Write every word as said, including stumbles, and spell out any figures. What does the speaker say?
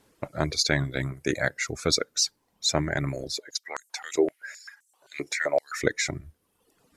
understanding the actual physics. Some animals exploit total internal reflection.